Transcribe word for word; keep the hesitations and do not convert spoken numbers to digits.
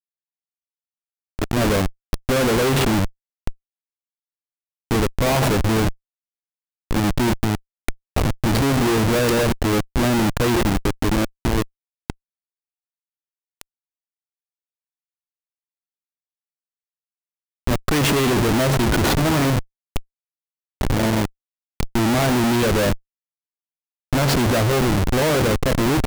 revelation to the prophet here in Ezekiel right after Lamentations. I appreciated the message this morning, and reminded me of a message I heard in Florida a couple weeks